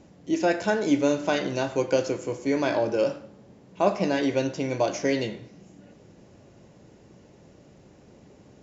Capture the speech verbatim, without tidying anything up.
If I can't even find enough workers to fulfill my order, how can I even think about training?